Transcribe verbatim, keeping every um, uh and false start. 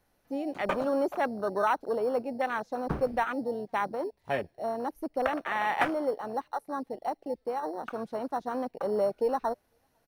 اديله نسب جرعات قليله جدا عشان الكبده عنده التعبان. حلو. آه نفس الكلام اقلل الاملاح اصلا في الاكل بتاعه عشان مش هينفع، عشان الكلى